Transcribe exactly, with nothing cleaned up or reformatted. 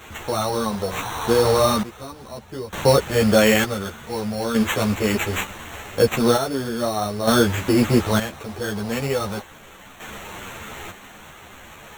flower on them. They'll uh, become up to a foot in diameter, or more in some cases. It's a rather uh, large, beefy plant compared to many of its